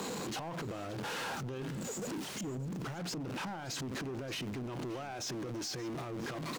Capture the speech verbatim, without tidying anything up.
talk about that, you know, perhaps in the past we could have actually given up less and got the same outcome.